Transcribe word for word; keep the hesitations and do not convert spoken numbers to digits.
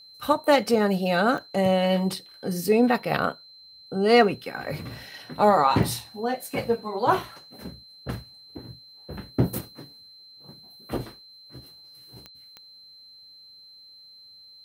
pop that down here and zoom back out. There we go. All right, let's get the ruler.